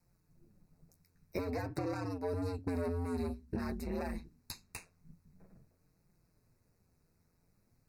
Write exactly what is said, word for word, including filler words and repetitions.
Ị gatụla mbụ n'ikpere mmiri na Julaị?